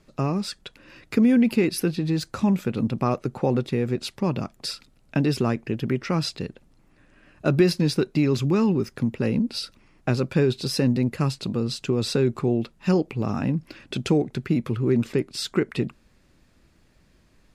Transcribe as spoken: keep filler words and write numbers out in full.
asked, communicates that it is confident about the quality of its products and is likely to be trusted. A business that deals well with complaints, as opposed to sending customers to a so-called helpline to talk to people who inflict scripted